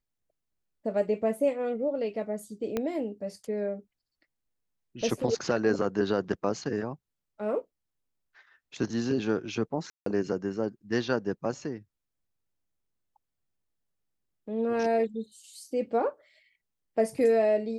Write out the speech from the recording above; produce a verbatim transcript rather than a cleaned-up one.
Ça va dépasser un jour les capacités humaines parce que, Je parce que, pense que ça les a déjà dépassés, hein. hein, Je te disais, je, je pense que ça les a déjà, déjà dépassés. euh, je sais pas, parce que euh, l'I